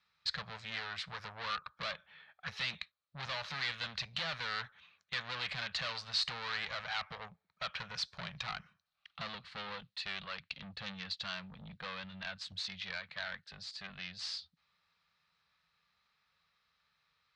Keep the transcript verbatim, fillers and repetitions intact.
couple of years worth of work, but I think with all three of them together, it really kind of tells the story of Apple up to this point in time. I look forward to, like, in ten years' time when you go in and add some C G I characters to these